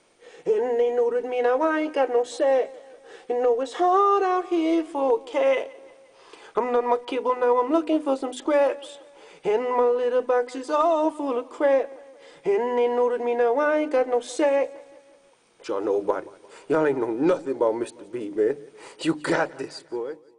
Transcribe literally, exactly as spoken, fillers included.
And they know that me now I ain't got no set. You know it's hard out here for a cat. I'm done my kibble, now I'm looking for some scraps. And my little box is all full of crap. And they know that me now I ain't got no sack. Y'all know about it. Y'all ain't know nothing about Mister B, man. You got this, boy.